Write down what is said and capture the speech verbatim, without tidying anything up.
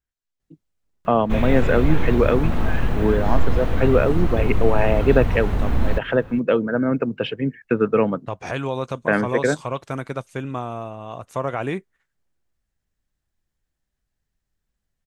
آه، مميز أوي وحلو أوي، والعناصر بتاعته حلوة أوي وهي وهيعجبك أوي طبعًا، هيدخّلك في الmood أوي ما دام أنا وأنت متشابهين في حتة الدراما دي، طب حلو والله. طب فاهم خلاص، الفكرة؟ خرجت انا كده في فيلم آه، اتفرج عليه.